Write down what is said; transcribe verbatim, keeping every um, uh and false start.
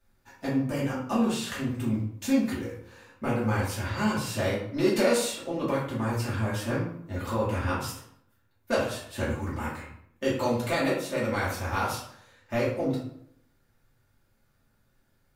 En bijna alles ging toen twinkelen. Maar de Maartse haas zei... Meneer Tess, onderbrak de Maartse haas hem in grote haast. Wel eens, zei de hoedemaker. Ik ontken het, zei de Maartse haas. Hij ont...